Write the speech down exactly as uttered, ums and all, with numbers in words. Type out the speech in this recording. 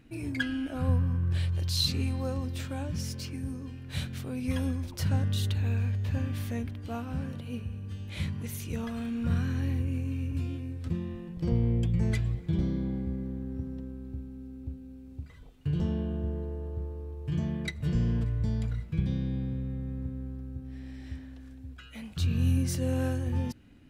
You know that she will trust you, for you've touched her perfect body with your mind. And Jesus